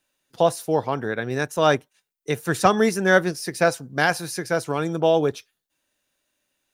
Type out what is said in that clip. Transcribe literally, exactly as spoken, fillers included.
plus four hundred. I mean, that's like, if for some reason they're having success, massive success running the ball, which